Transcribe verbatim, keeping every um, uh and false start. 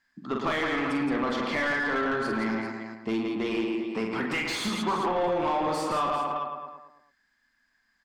the players on the team, they're a bunch of characters, and they they they they predict Super Bowl and all this stuff.